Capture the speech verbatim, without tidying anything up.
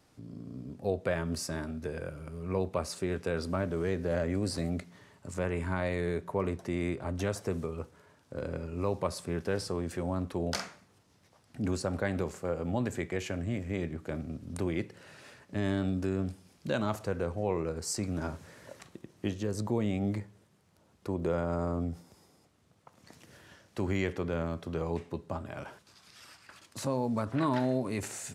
op-amps and uh, low-pass filters. By the way, they are using a very high quality adjustable uh, low-pass filter, so if you want to do some kind of uh, modification here, here you can do it. And uh, then after the whole uh, signal is just going to the um, to here to the to the output panel. So, but now if